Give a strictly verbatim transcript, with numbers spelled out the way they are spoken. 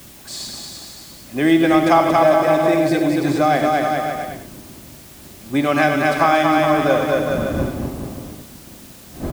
And they're even on top of that, there are things that we desire. We don't have the time or the